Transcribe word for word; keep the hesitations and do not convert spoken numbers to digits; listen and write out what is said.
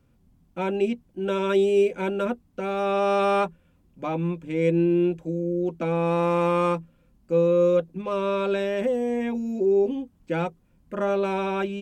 อนิจในอนัตตาบำเพ็ญภูตาเกิดมาแล้วจักประลาย